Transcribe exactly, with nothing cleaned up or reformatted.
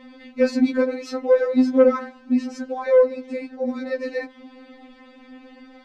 Ja se nikada nisam bojao izbora, nisam se bojao niti ove nedelje.